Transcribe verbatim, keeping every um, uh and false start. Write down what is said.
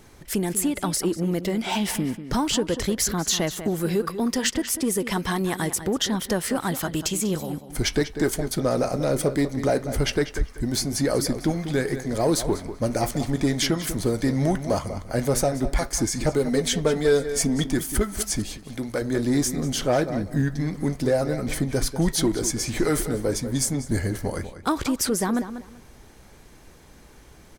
Finanziert aus E U-Mitteln helfen. Porsche-Betriebsratschef Uwe Hück unterstützt diese Kampagne als Botschafter für Alphabetisierung. Versteckte funktionale Analphabeten bleiben versteckt. Wir müssen sie aus den dunklen Ecken rausholen. Man darf nicht mit denen schimpfen, sondern denen Mut machen. Einfach sagen, du packst es. Ich habe Menschen bei mir, die sind Mitte fünfzig und bei mir lesen und schreiben, üben und lernen. Und ich finde das gut so, dass sie sich öffnen, weil sie wissen, wir helfen euch. Auch die Zusammenarbeit